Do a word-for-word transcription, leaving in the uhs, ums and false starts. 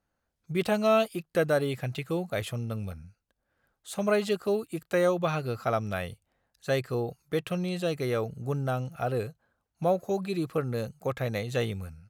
बिथाङा इक्तादारी खान्थिखौ गायसनदोंमोन, साम्रायजोखौ इक्तायाव बाहागो खालामनाय, जायखौ बेथननि जायगायाव गुननां आरो मावख'गिरिफोरनो गथायनाय जायोमोन।